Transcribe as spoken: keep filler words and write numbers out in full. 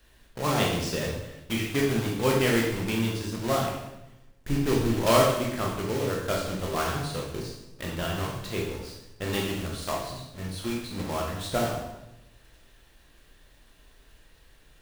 Why, he said, you should give them the ordinary conveniences of life. People who are to be comfortable are accustomed to lie on sofas and dine off tables, and they didn't have sauces and sweets in the modern style.